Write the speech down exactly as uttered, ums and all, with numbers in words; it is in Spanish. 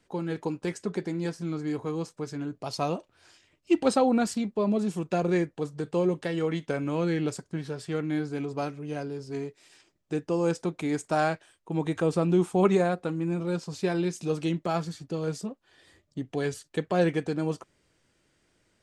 con el contexto que tenías en los videojuegos pues en el pasado. Y pues aún así podemos disfrutar de, pues, de todo lo que hay ahorita, ¿no? De las actualizaciones, de los Battle Royales, de, de todo esto que está como que causando euforia también en redes sociales, los Game Passes y todo eso. Y pues qué padre que tenemos